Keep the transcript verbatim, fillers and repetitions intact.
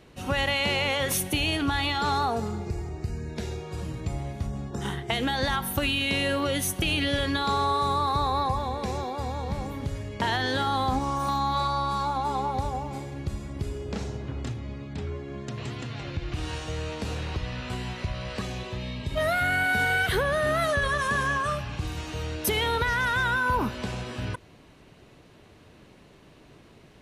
Where is still my own, and my love for you is still unknown, alone.